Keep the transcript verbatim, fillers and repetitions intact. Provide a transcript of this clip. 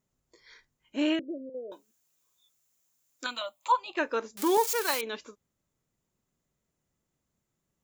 えー、でも、なんだろう、とにかく私、同世代の人